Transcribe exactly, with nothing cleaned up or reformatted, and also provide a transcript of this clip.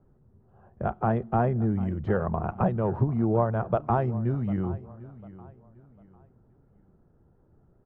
I, I knew you, Jeremiah. I know who you are now, but I knew you